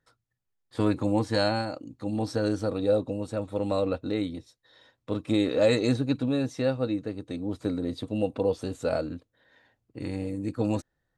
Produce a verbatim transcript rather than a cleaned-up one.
sobre cómo se ha, cómo se ha desarrollado, cómo se han formado las leyes. Porque eh, eso que tú me decías ahorita, que te gusta el derecho como procesal, eh, de cómo